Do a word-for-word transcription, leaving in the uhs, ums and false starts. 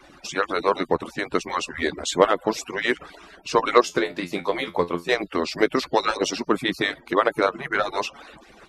y alrededor de cuatrocientas nuevas viviendas. Se van a construir sobre los treinta y cinco mil cuatrocientos metros cuadrados de superficie que van a quedar liberados